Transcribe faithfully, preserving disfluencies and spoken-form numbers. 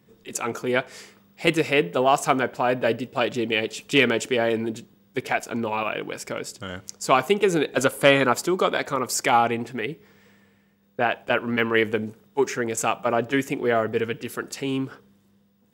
it's unclear. Head-to-head, the last time they played, they did play at G M H, G M H B A and the, the Cats annihilated West Coast. Oh, yeah. So I think as a, as a fan, I've still got that kind of scarred into me, that, that memory of them butchering us up. But I do think we are a bit of a different team